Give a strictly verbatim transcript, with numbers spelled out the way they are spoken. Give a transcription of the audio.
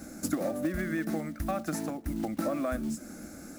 du auf w w w punkt artistoken punkt online.